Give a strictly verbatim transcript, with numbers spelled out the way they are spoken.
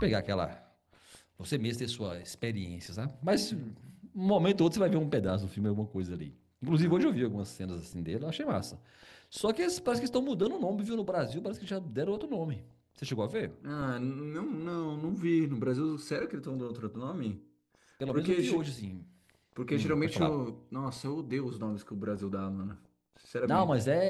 pegar aquela... Você mesmo ter sua experiência, sabe? Mas, um momento ou outro, você vai ver um pedaço do filme, alguma coisa ali. Inclusive, hoje eu vi algumas cenas assim dele, eu achei massa. Só que eles, parece que estão mudando o nome, viu? No Brasil, parece que já deram outro nome. Você chegou a ver? Ah, não, não, não vi. No Brasil, sério que eles estão dando outro nome? Pelo menos eu vi hoje, sim. Porque hum, geralmente eu... Nossa, eu odeio os nomes que o Brasil dá, mano. Sinceramente. Não, mas é,